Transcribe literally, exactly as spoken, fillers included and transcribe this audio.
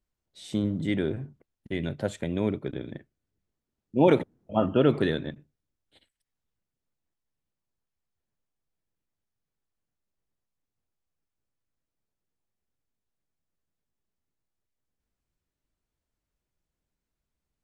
信じるっていうのは確かに能力だよね。能力、まあ努力だよね。